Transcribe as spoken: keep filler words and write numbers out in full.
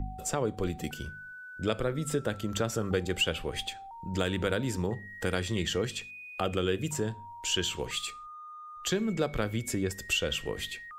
całej polityki. Dla prawicy takim czasem będzie przeszłość, dla liberalizmu teraźniejszość, a dla lewicy przyszłość. Czym dla prawicy jest przeszłość?